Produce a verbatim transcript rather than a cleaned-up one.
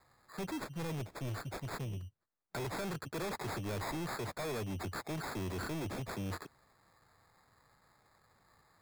Хотите провести исключение? Александр Копировский согласился, стал водить экскурсии и решил учиться истине.